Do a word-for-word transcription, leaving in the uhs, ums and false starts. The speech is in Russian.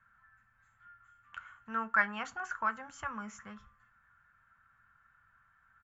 ну конечно сходимся мыслей